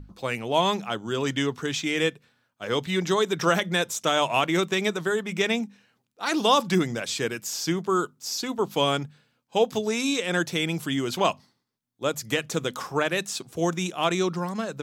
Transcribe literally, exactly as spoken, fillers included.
playing along. I really do appreciate it. I hope you enjoyed the Dragnet-style audio thing at the very beginning. I love doing that shit. It's super, super fun. Hopefully entertaining for you as well. Let's get to the credits for the audio drama at the